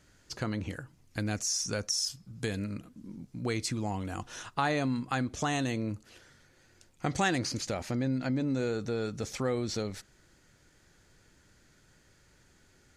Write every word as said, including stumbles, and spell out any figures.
It's coming here. And that's that's been way too long now. I am I'm planning I'm planning some stuff. I'm in I'm in the, the, the throes of